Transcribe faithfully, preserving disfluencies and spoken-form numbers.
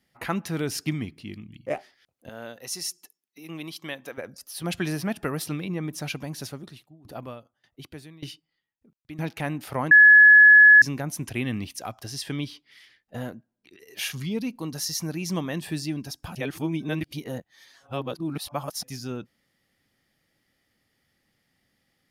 markanteres Gimmick irgendwie. Ja. Äh, es ist irgendwie nicht mehr, zum Beispiel dieses Match bei WrestleMania mit Sasha Banks, das war wirklich gut, aber ich persönlich bin halt kein Freund diesen ganzen Tränen nichts ab. Das ist für mich äh, schwierig und das ist ein Riesenmoment für sie und das passt ja aber du löst diese